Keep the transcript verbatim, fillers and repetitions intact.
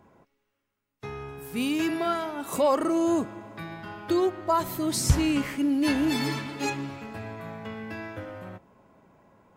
Βήμα χορού του πάθους συχνή,